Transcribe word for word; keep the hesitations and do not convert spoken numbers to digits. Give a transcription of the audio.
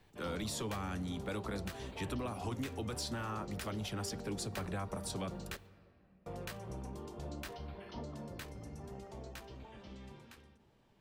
rýsování, perokresbu, že to byla hodně obecná výtvarničina, se kterou se pak dá pracovat.